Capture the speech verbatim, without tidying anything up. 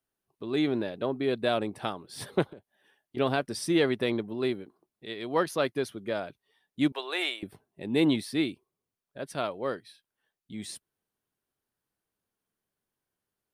Believe in that. Don't be a doubting Thomas. You don't have to see everything to believe it. it. It works like this with God. You believe, and then you see. That's how it works. You